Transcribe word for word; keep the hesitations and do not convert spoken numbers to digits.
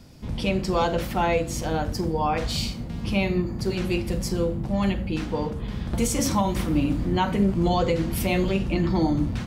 came to other fights uh, to watch, came to Invicta to corner people. This is home for me, nothing more than family and home.